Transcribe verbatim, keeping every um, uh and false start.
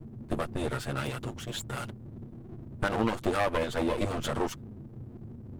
vaativat Niirasen ajatuksistaan. Hän unohti haaveensa ja ihonsa rus...